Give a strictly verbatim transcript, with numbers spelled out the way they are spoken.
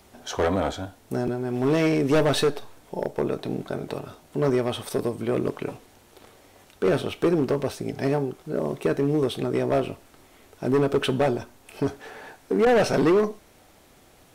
Σχολεμένος, ε. Ναι, ναι, ναι. Μου λέει, διάβασέ το. Πω, λέω, τι μου κάνει τώρα. Πού να διαβάσω αυτό το βιβλίο ολόκληρο. Πήγα στο σπίτι μου, το είπα στην γυναίκα μου, λέω, και τι μου έδωσε να διαβάζω. Αντί να παίξω μπάλα. Διάβασα λίγο.